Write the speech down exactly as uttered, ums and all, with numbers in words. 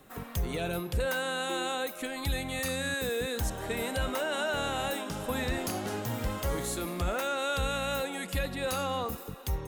Yarimta ko'nglingiz qiynamang qo'ying, ko'ksimman ukajon